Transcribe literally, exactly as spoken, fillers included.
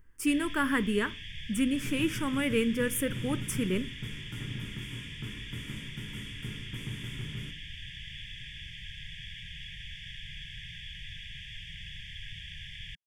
চিনো কাহাদিয়া, যিনি সেই সময় রেঞ্জার্সের কোচ ছিলেন,